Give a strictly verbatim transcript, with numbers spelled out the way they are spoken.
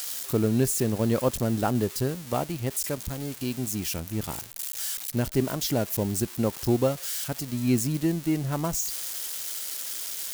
Kolumnistin Ronja Ottmann landete, war die Hetzkampagne gegen sie schon viral. Nach dem Anschlag vom siebten Oktober hatte die Jesidin den Hamas